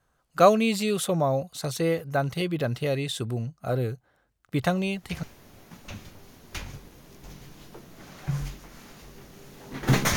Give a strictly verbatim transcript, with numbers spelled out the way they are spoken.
गावनि जिउ समाव सासे दान्थे-बिदान्थेयारि सुबुं आरो बिथांनि थैखांनायनि उनाव, बिथाङा गावनि जिउखौ फोजोबस्रांदोंमोन।